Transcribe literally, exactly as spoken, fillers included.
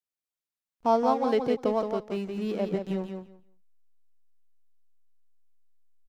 How long will it take to walk to Daisy Avenue?